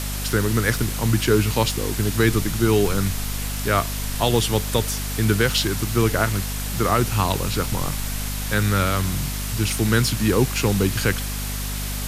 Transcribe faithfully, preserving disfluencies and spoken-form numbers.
Maar ik ben echt een ambitieuze gast ook. En ik weet wat ik wil. En ja, alles wat dat in de weg zit, dat wil ik eigenlijk eruit halen, zeg maar. En um, dus voor mensen die ook zo'n beetje gek